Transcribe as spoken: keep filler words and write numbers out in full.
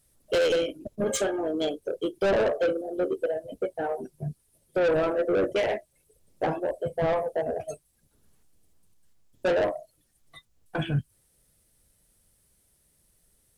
eh, mucho el movimiento y todo el mundo literalmente está aumentando. Todo donde tú quieras, estamos, estamos aumentando la gente. Pero, ajá.